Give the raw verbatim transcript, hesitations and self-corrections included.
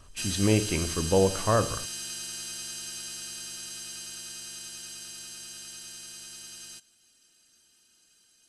she's making for Bullock Harbor.